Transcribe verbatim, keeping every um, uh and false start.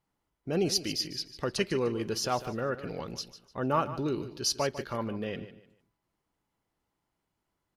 Many species, particularly the South American ones, are not blue despite the common name.